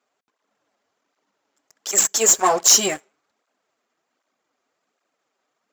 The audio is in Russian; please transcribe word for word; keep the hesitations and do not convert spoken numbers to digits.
кис кис молчи